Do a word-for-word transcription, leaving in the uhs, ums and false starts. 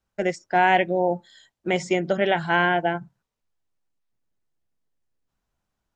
me descargo, me siento relajada.